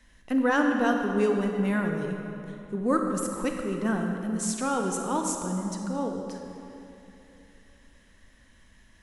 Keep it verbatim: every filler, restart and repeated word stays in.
And round about the wheel went merrily. The work was quickly done, and the straw was all spun into gold.